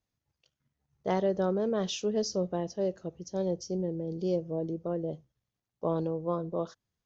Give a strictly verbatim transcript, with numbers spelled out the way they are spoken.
در ادامه مشروح صحبت‌های کاپیتان تیم‌ملی والیبال بانوان با